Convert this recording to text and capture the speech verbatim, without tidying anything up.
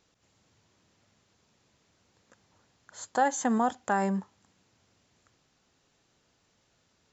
стася мар тайм